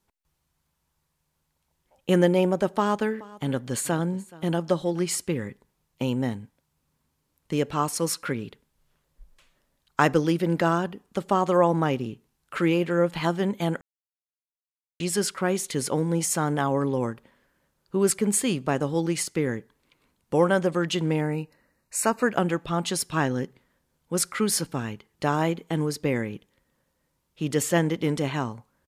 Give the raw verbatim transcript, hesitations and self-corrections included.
In the name of the Father, and of the Son, and of the Holy Spirit. Amen. The Apostles' Creed. I believe in God, the Father Almighty, creator of heaven and earth, Jesus Christ, his only Son, our Lord, who was conceived by the Holy Spirit, born of the Virgin Mary, suffered under Pontius Pilate, was crucified, died, and was buried. He descended into hell.